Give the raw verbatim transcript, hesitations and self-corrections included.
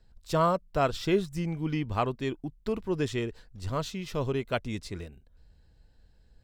চাঁদ তাঁর শেষ দিনগুলি ভারতের উত্তরপ্রদেশের ঝাঁসি শহরে কাটিয়েছিলেন।